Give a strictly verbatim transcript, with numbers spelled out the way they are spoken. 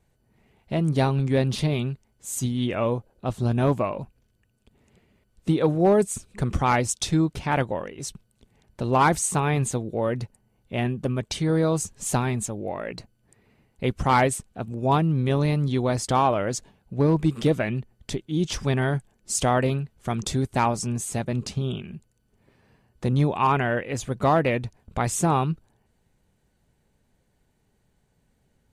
and Yang Yuanqing, C E O of Lenovo. The awards comprise two categories, the Life Science Award and the Materials Science Award. A prize of one million U S dollars will be given to each winner starting from two thousand seventeen. The new honor is regarded by some